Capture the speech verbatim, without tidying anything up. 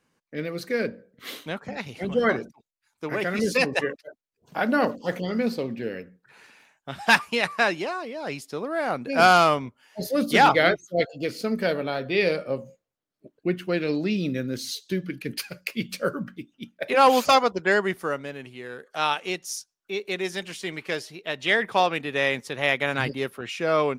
and it was good. Okay. I enjoyed well, it. The way you said that. I know. I kind of miss old Jared. yeah, yeah, yeah. He's still around. Yeah. Um, Let's listen yeah. to you guys so I can get some kind of an idea of which way to lean in this stupid Kentucky Derby. you know, we'll talk about the Derby for a minute here. Uh, it's it, it is interesting because he, uh, Jared called me today and said, "Hey, I got an idea for a show," and